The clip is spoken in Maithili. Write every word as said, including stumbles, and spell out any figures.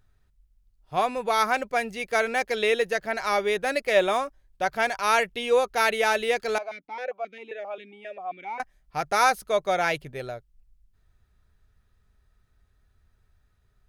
हम वाहन पञ्जीकरणक लेल जखन आवेदन कयलहुँ तखन आरटीओ कार्यालयक लगातार बदलि रहल नियम हमरा हताश कऽ कऽ राखि देलक।